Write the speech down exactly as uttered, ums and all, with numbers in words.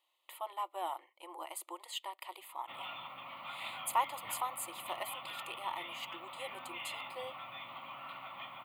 von LaVerne im U S-Bundesstaat Kalifornien. zwanzig zwanzig veröffentlichte er eine Studie mit dem Titel